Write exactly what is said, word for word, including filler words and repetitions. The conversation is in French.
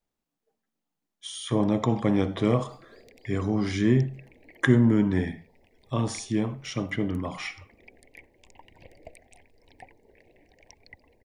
Son accompagnateur est Roger Quemener, ancien champion de marche.